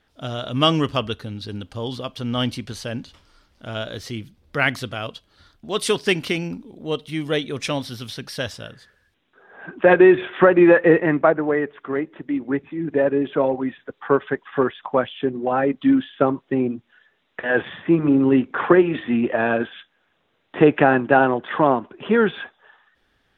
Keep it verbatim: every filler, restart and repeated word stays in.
uh, among Republicans in the polls, up to ninety percent, uh, as he brags about. What's your thinking? What do you rate your chances of success as? That is, Freddie, that, and by the way, it's great to be with you. That is always the perfect first question. Why do something as seemingly crazy as take on Donald Trump? Here's